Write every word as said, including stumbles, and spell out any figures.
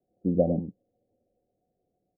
zusammen.